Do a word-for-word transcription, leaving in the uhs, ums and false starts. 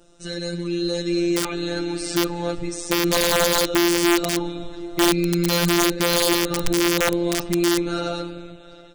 أنزله الذي يعلم السر في السماوات والأرض إنه كان غفورا رحيما.